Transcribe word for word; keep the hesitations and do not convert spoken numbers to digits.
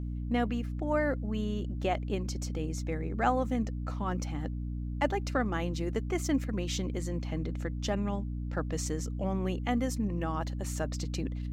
Now, before we get into today's very relevant content, I'd like to remind you that this information is intended for general purposes only and is not a substitute